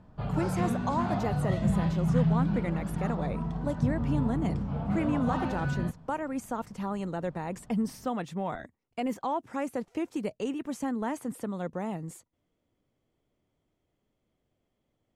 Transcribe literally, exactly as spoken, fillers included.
Quince has all the jet-setting essentials you'll want for your next getaway, like European linen, premium luggage options, buttery soft Italian leather bags, and so much more. And is all priced at fifty to eighty percent less than similar brands.